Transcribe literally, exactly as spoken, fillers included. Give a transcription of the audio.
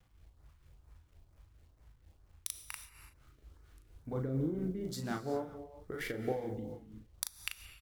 Bɔdɔm bi gyina hɔ rehwɛ bɔɔlo bi.